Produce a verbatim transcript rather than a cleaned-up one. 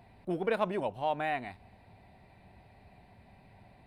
กูก็ไม่ได้เข้าไปยุ่งกับพ่อแม่ไง